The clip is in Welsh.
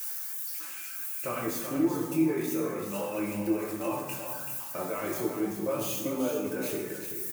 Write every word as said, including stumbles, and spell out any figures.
Daeth bwrdieithr yn oed o'r not, ac aeth o gwmpas i weld y lle.